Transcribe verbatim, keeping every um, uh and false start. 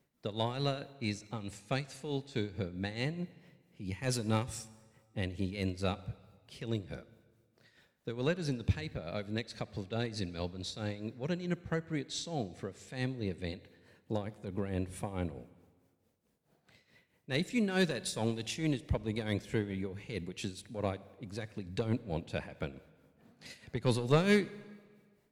Delilah is unfaithful to her man. He has enough and he ends up killing her. There were letters in the paper over the next couple of days in Melbourne saying, what an inappropriate song for a family event like the grand final. Now, if you know that song, the tune is probably going through your head, which is what I exactly don't want to happen. Because although